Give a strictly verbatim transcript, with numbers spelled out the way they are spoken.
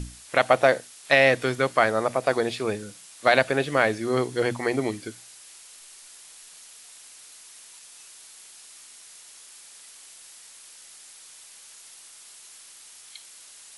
pra Pata... É, Torres del Paine, lá na Patagônia chilena. Vale a pena demais, viu? Eu, eu recomendo muito.